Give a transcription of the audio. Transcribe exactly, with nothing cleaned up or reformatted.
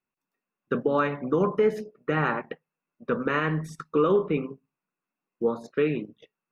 The boy noticed that the man's clothing was strange.